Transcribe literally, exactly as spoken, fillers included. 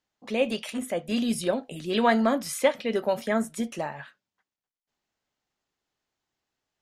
complet décrit sa désillusion et l'éloignement du cercle de confiance d'Hitler.